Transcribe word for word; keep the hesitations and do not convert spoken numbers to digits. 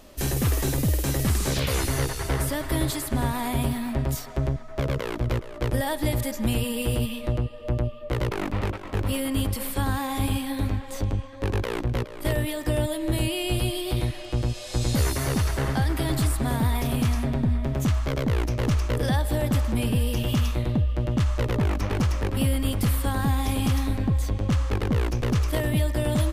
Subconscious mind, love lifted me. You need to find the real girl in me. Unconscious mind, love hurted me. You need to find the real girl in me.